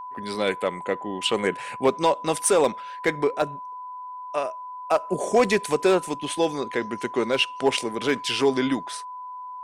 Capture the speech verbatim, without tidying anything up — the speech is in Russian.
не знаю, там, как у Шанель. Вот, но, но в целом, как бы, от, а, а, уходит вот этот вот условно, как бы, такой, знаешь, пошлое выражение, тяжелый люкс.